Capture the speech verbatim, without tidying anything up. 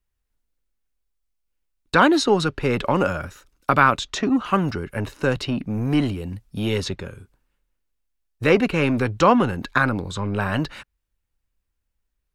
Dinosaurs appeared on Earth about two hundred thirty million years ago. They became the dominant animals on land